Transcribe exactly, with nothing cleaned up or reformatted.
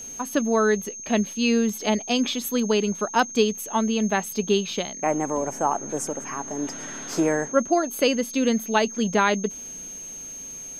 Loss of words, confused, and anxiously waiting for updates on the investigation. I never would have thought that this would have happened here. Reports say the students likely died, but